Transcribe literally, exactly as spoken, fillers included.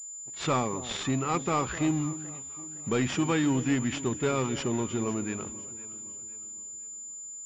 צר, שנאת האחים ביישוב היהודי בשנותיה הראשונות של המדינה.